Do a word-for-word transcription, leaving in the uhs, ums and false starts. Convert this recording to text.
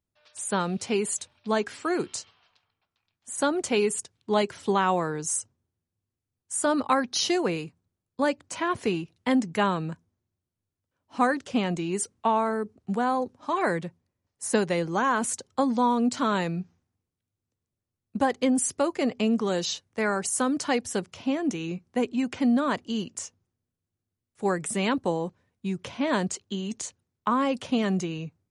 Some taste like fruit. Some taste like flowers. Some are chewy, like taffy and gum. Hard candies are, well, hard, so they last a long time. But in spoken English, there are some types of candy that you cannot eat. For example, you can't eat eye candy.